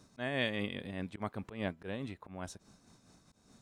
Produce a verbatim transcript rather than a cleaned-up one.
né, de uma campanha grande como essa